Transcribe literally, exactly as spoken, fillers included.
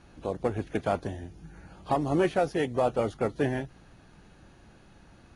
तौर पर हिचकिचाते हैं। हम हमेशा से एक बात अर्ज करते हैं